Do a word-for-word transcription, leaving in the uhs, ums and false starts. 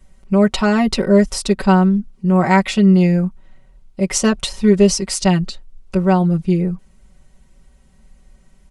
nor tie to earths to come, nor action new, except through this extent, the realm of you.